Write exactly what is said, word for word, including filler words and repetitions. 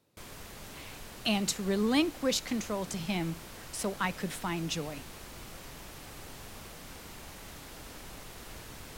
and to relinquish control to him so I could find joy.